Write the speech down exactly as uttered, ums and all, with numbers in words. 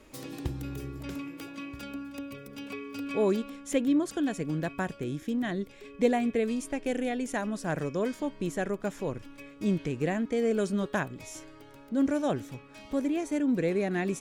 Hoy seguimos con la segunda parte y final de la entrevista que realizamos a Rodolfo Pisa Rocafort, integrante de Los Notables. Don Rodolfo, ¿podría hacer un breve análisis